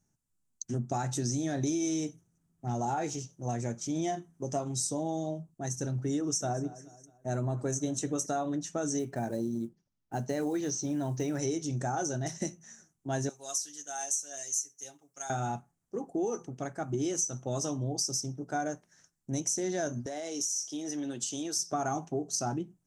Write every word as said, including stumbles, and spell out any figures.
no pátiozinho ali, na laje, lajotinha, botava um som mais tranquilo, sabe? Era uma coisa que a gente gostava muito de fazer, cara. E até hoje, assim, não tenho rede em casa, né? Mas eu gosto de dar essa, esse tempo para o corpo, para a cabeça, pós-almoço, assim, para o cara, nem que seja dez quinze minutinhos, parar um pouco, sabe?